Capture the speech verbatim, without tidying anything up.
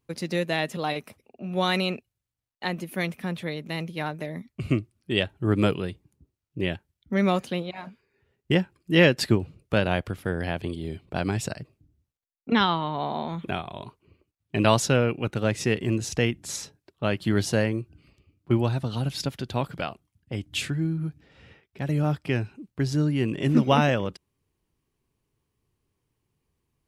to do that, like one in a different country than the other. Yeah, remotely. Yeah. Remotely, yeah. Yeah, yeah, it's cool. But I prefer having you by my side. No. No. And also with Alexia in the States, like you were saying, we will have a lot of stuff to talk about. A true Carioca Brazilian in the wild.